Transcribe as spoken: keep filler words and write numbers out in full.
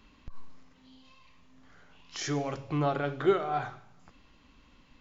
черт на рога